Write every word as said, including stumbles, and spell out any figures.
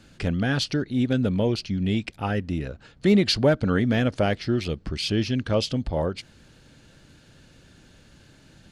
can master even the most unique idea. Phoenix Weaponry, manufacturers of precision custom parts,